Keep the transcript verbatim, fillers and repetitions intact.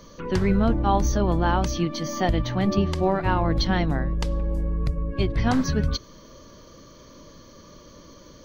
The remote also allows you to set a twenty-four hour timer. It comes with